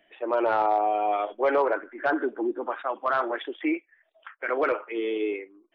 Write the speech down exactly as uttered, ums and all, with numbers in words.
semana, bueno, gratificante, un poquito pasado por agua, eso sí, pero bueno, eh,